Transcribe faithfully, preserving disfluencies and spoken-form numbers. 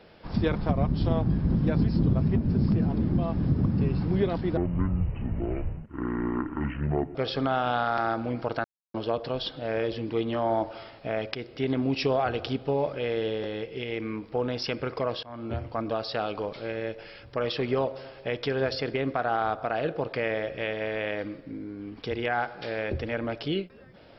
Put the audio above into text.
Cerca roccia e has visto la gente se anima es muy rápida. Persona muy importante para nosotros, eh, es un dueño eh, que tiene mucho al equipo eh, y pone siempre el corazón cuando hace algo. Eh, por eso yo eh, quiero decir bien para, para él porque eh, quería eh, tenerme aquí.